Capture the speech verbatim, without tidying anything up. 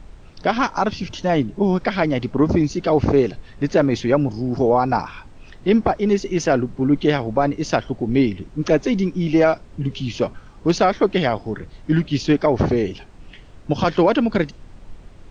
Ka ha R fifty-nine o hokahanya diprovinsi kaofela le tsamaiso ya moruo wa naha, empa e ne se e sa bolokeha hobane e sa hlokomelwe. Nqa tse ding ile ya lokiswa ho sa hlokeha hore e lokiswe kaofela. Mokgatlo wa Democratic